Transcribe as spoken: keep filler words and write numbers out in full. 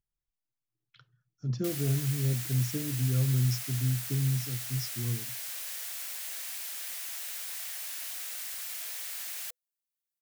Until then he had considered the omens to be things of this world.